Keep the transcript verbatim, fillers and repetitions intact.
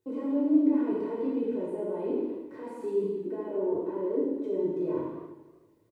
बिथांमोननि गाहाय थागिबिफ्रा जाबाय खासि, गार' आरो जयन्तिया।